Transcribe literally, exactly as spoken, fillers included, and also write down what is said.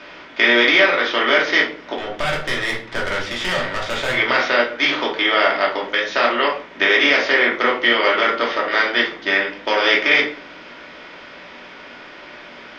que debería resolverse como parte de esta transición. Más allá de que Massa dijo que iba a compensarlo, debería ser el propio Alberto Fernández quien, por decreto,